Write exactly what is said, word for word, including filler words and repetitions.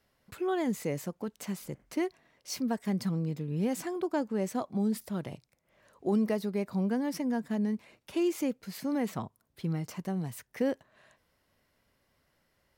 플로렌스에서 꽃차 세트, 신박한 정리를 위해 상도가구에서 몬스터렉, 온가족의 건강을 생각하는 K-세이프 숨에서 비말 차단 마스크,